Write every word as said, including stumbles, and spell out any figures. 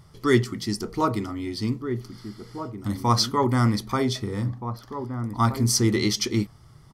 Bridge, which is the plugin I'm using. Bridge, which is the plugin. And if I scroll down this page here, if I scroll down this I can see that it's. It